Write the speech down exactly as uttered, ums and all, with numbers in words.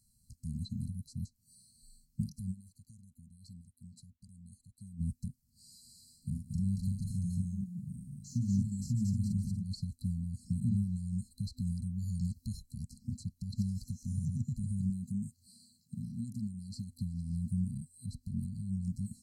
esimerkiksi. Ja tämä on ehkä karrikoida esimerkki, mutta saa paremmin ehkä kiinni, että suomalaisessa kiinni, ne unilla on keskimäärin vähemmät tahkeet, mutta sitten taas ne, jotka puhuu, puhuu niin kuin latinalaisia kieliä, niin kuin espanja, englanti,